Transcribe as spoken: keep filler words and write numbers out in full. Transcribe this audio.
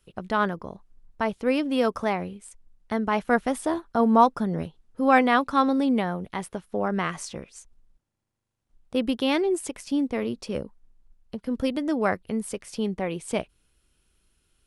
of Donegal, by three of the O'Clerys, and by Ferfisa O'Mulconry, who are now commonly known as the Four Masters. They began in sixteen thirty-two and completed the work in sixteen thirty-six.